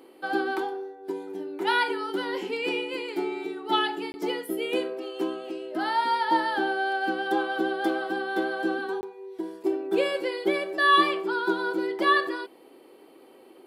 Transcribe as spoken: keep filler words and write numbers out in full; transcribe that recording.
I'm right over here, why can't you see me? Oh, I'm giving it my all, but I'm not